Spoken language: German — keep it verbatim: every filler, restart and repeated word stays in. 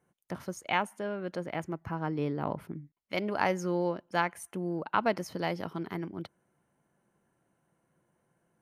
Doch fürs Erste wird das erstmal parallel laufen. Wenn du also sagst, du arbeitest vielleicht auch in einem